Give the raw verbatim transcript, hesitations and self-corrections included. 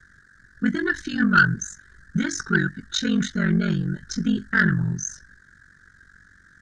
Within a few months, this group changed their name to the Animals.